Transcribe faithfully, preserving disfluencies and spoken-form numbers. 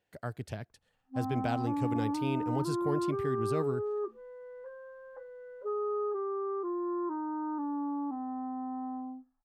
architect, has been battling COVID nineteen. And once his quarantine period was over,